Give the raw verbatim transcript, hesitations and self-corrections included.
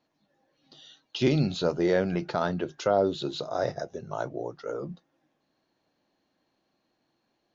Jeans are the only kind of trousers I have in my wardrobe.